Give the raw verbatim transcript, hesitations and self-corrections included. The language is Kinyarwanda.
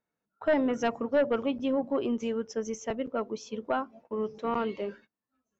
Kwemeza ku rwego rw Igihugu inzibutso zisabirwa gushyirwa ku rutonde